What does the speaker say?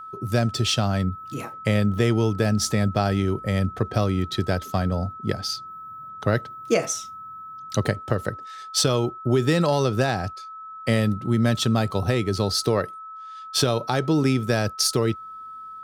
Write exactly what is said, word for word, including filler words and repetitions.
them to shine. Yeah. And they will then stand by you and propel you to that final yes. Correct? Yes. Okay, perfect. So within all of that, and we mentioned Michael Haig, his whole story. So I believe that story